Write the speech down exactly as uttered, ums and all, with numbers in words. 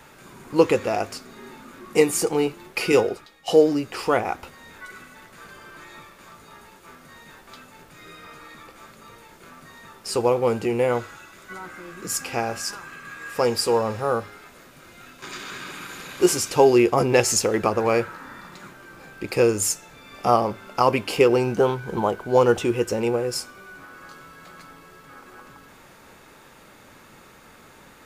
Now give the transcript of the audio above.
Look at that. Instantly killed. Holy crap. So what I want to do now is cast Flame Sword on her. This is totally unnecessary, by the way, because um, I'll be killing them in like one or two hits anyways.